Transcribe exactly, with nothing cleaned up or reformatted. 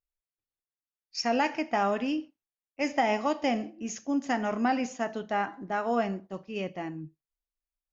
Salaketa hori ez da egoten hizkuntza normalizatuta dagoen tokietan.